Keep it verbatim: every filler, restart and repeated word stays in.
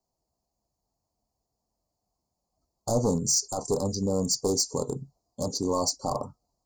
Evans after engine knowing space flooded, and she lost power.